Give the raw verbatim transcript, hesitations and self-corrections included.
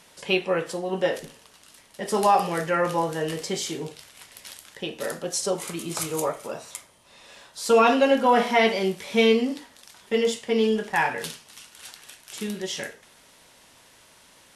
paper, it's a little bit, it's a lot more durable than the tissue paper, but still pretty easy to work with. So I'm going to go ahead and pin, finish pinning the pattern to the shirt.